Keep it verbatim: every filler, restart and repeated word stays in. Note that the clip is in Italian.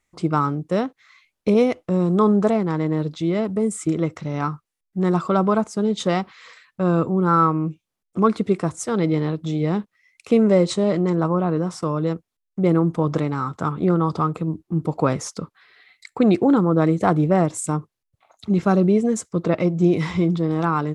motivante e eh, non drena le energie, bensì le crea. Nella collaborazione c'è eh, una moltiplicazione di energie che invece nel lavorare da sole viene un po' drenata. Io noto anche un po' questo. Quindi una modalità diversa di fare business potre- e di in generale